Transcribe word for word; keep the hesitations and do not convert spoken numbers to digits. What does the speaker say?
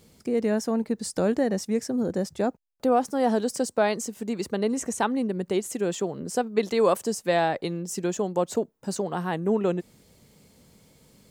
Måske er de også ovenikøbet stolte af deres virksomhed og deres job. Det var også noget, jeg havde lyst til at spørge ind til, fordi hvis man endelig skal sammenligne det med datesituationen, så vil det jo oftest være en situation, hvor to personer har en nogenlunde